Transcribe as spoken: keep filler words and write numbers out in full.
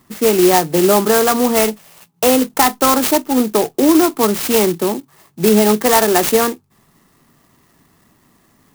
infidelidad del hombre o de la mujer, el catorce punto uno por ciento dijeron que la relación